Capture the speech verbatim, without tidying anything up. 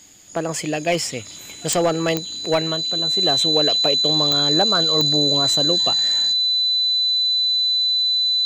pa lang sila guys eh. Nasa one month, one month pa lang sila, so wala pa itong mga laman or bunga sa lupa.